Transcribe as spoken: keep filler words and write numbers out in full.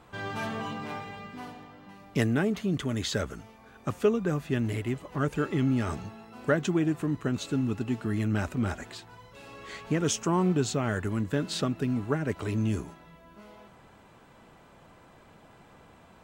In nineteen twenty-seven, a Philadelphia native, Arthur M. Young, graduated from Princeton with a degree in mathematics. He had a strong desire to invent something radically new.